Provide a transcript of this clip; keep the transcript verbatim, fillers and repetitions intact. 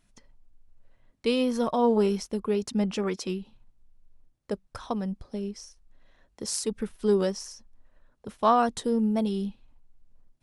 These are always the great majority, the commonplace, the superfluous, the far too many,